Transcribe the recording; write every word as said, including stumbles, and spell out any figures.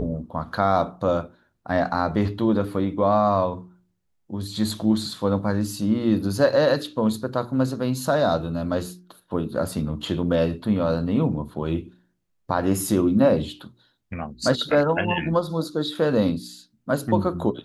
com, com a capa, a, a abertura foi igual, os discursos foram parecidos. É, é, é, tipo um espetáculo, mas é bem ensaiado, né? Mas foi assim, não tira o mérito em hora nenhuma, foi pareceu inédito. Nossa, Mas cara. tiveram É. algumas músicas diferentes, mas pouca Uhum. coisa.